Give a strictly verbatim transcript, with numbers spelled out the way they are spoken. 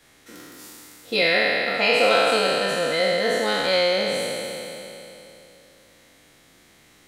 here. Okay, so let's see what this one is. This one is